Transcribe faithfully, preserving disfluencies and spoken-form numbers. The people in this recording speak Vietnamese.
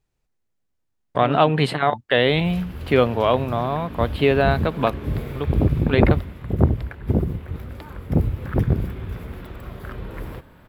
Còn ông thì sao? Cái trường của ông nó có chia ra cấp bậc lúc lên cấp?